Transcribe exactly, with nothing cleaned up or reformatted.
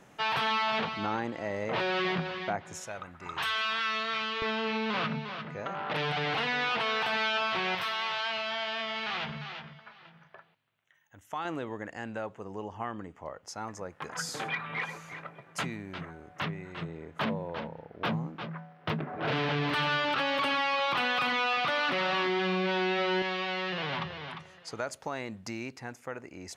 nine A, back to seven D. Okay. And finally, we're going to end up with a little harmony part. Sounds like this. Two, three, four, one. So that's playing D, tenth fret of the E.